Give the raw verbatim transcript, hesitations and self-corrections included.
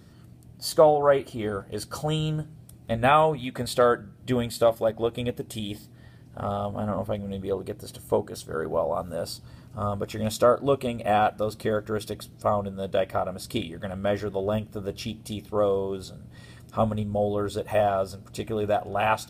skull right here is clean, and now you can start doing stuff like looking at the teeth. Um, I don't know if I'm going to be able to get this to focus very well on this, um, but you're going to start looking at those characteristics found in the dichotomous key. You're going to measure the length of the cheek teeth rows and how many molars it has, and particularly that last